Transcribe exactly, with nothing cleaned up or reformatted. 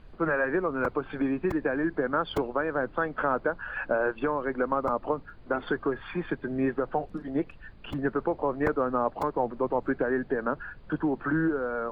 À la Ville, on a la possibilité d'étaler le paiement sur vingt, vingt-cinq, trente ans euh, via un règlement d'emprunt. Dans ce cas-ci, c'est une mise de fonds unique qui ne peut pas provenir d'un emprunt dont on peut étaler le paiement. Tout au plus, euh,